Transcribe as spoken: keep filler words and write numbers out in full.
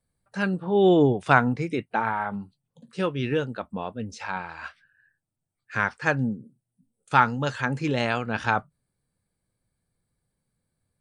ท่านผู้ฟังที่ติดตามเที่ยวมีเรื่องกับหมอบัญชาหากท่านฟังเมื่อครั้งที่แล้วนะครับ